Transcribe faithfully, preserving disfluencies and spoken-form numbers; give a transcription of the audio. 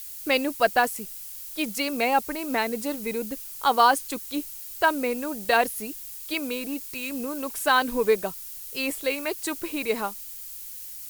ਮੈਨੂੰ ਪਤਾ ਸੀ ਕੀ ਜੇ ਮੈਂ ਆਪਣੇ ਮੈਨੇਜਰ ਵਿਰੁੱਧ ਆਵਾਜ਼ ਚੁੱਕੀ ਤਾਂ ਮੈਨੂੰ ਡਰ ਸੀ ਕੀ ਮੇਰੀ ਟੀਮ ਨੂੰ ਨੁਕਸਾਨ ਹੋਵੇਗਾ, ਇਸ ਲਈ ਮੈਂ ਚੁੱਪ ਹੀ ਰਿਹਾ।